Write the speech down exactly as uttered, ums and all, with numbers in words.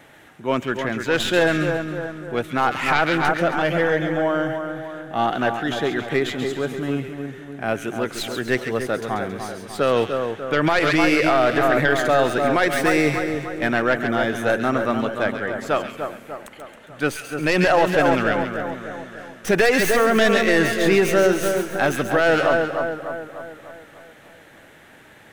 going through a transition, with not having to cut my hair anymore, uh, and I appreciate your patience with me, as it looks ridiculous at times. So there might be uh, different hairstyles that you might see, and I recognize that none of them look that great. So just name the elephant in the room. Today's sermon is Jesus as the bread of